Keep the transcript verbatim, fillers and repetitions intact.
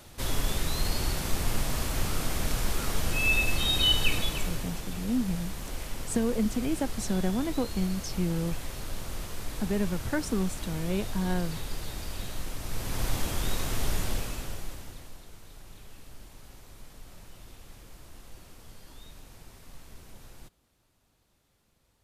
So in today's episode, I want to go into a bit of a personal story of